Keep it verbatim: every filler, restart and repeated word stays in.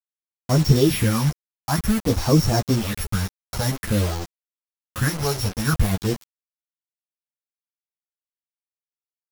On today's show, I talked with house hacking expert Craig Curlow. Craig runs a bear package